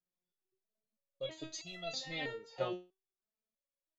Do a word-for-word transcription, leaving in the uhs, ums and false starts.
But Fatima's hands held